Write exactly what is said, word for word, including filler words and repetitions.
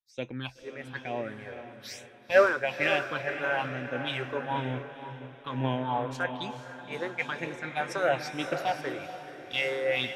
O sea, como las que me he sacado de mierda. Pero bueno, que al final después entra tanto Miyu como, como Saki y dicen que parece que están cansadas. Miko está feliz. Eh,